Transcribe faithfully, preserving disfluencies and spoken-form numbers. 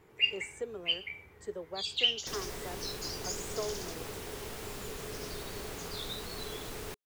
is similar to the Western concept of soulmate.